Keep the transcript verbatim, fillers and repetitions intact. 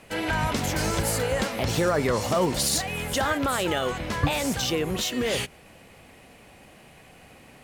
And here are your hosts, John Mino and Jim Schmidt.